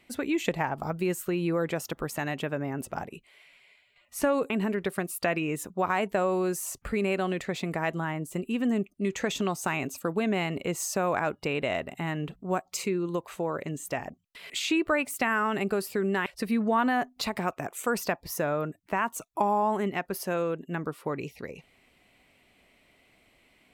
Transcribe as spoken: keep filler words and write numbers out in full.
is what you should have. Obviously, you are just a percentage of a man's body. So nine hundred different studies, why those prenatal nutrition guidelines and even the nutritional science for women is so outdated and what to look for instead. She breaks down and goes through nine. So if you want to check out that first episode, that's all in episode number forty-three.